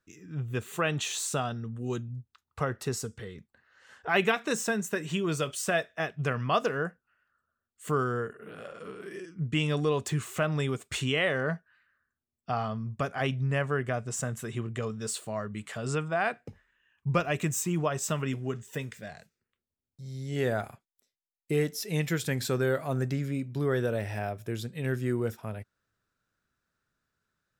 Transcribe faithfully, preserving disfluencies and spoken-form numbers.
the French son would participate. I got the sense that he was upset at their mother for uh, being a little too friendly with Pierre. Um, but I never got the sense that he would go this far because of that. But I could see why somebody would think that. Yeah, it's interesting. So there on the D V D Blu-ray that I have, there's an interview with Haneke.